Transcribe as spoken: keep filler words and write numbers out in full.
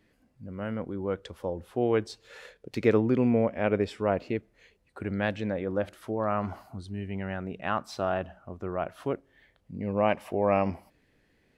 In a moment we work to fold forwards, but to get a little more out of this right hip, you could imagine that your left forearm was moving around the outside of the right foot, and your right forearm